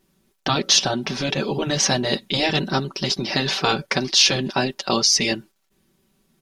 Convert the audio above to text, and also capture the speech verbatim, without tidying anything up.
Deutschland würde ohne seine ehrenamtlichen Helfer ganz schön alt aussehen.